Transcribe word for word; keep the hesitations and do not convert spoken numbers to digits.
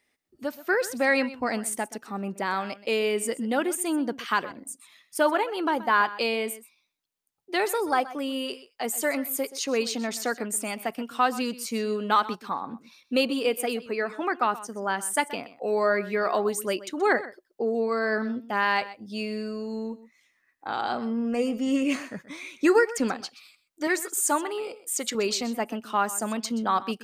The first very important step to calming down is noticing the patterns. So, what I mean by that is there's a likely a certain situation or circumstance that can cause you to not be calm. Maybe it's that you put your homework off to the last second, or you're always late to work, or that you um, maybe you work too much. There's so many situations that can cause someone to not be